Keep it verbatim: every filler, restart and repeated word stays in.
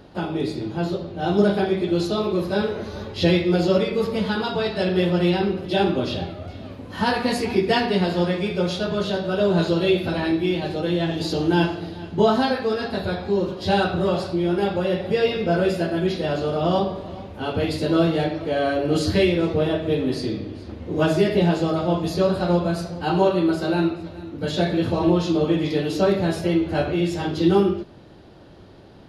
تمیزیم. مرکمی که دوستان گفتن شهید مزاری گفت که همه باید در محور هم جمع باشند. هر کسی که درد هزارگی داشته باشد ولو هزاره فرهنگی، هزاره اهل سنت، با هر گونه تفکر چپ راست میانه باید بیاییم برای سرنوشت هزاره ها به اصطلاح یک نسخه ای را باید بنویسیم. وضعیت هزاره ها بسیار خراب است. اعمال مثلا به شکل خاموش مورد جنوساید هستیم، تبعیض همچنان